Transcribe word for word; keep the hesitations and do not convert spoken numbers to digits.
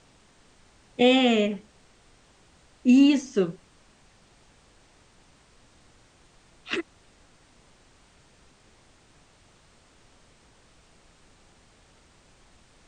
É, isso.